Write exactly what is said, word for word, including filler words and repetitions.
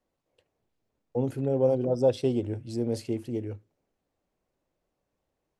Onun filmleri bana biraz daha şey geliyor. İzlemesi keyifli geliyor.